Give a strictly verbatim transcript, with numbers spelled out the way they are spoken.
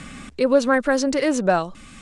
It was my present to Isabel.